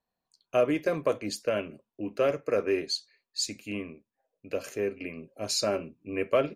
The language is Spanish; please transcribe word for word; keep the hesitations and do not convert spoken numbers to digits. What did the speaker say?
Habita en Pakistán, Uttar Pradesh, Sikkim, Darjeeling, Assam, Nepal